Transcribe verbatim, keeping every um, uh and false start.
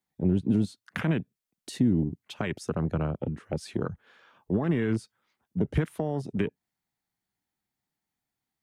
And there's, there's kind of two types that I'm going to address here. One is the pitfalls that